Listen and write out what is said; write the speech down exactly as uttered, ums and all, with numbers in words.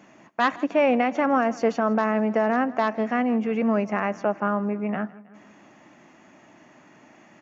وقتی که عینکمو از چشام برمیدارم دقیقاً اینجوری محیط اطرافمو میبینم.